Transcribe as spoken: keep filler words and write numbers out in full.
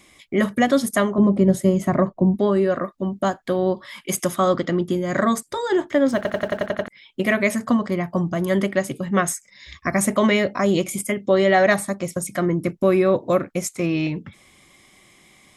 Los platos están como que, no sé, es arroz con pollo, arroz con pato, estofado que también tiene arroz, todos los platos acá, acá, acá, acá, acá. Y creo que eso es como que el acompañante clásico. Es más, acá se come, ahí existe el pollo a la brasa, que es básicamente pollo, or, este,